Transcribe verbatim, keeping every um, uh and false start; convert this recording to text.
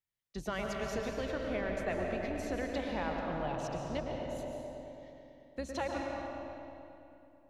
designed specifically for parents that would be considered to have elastic nipples. This type of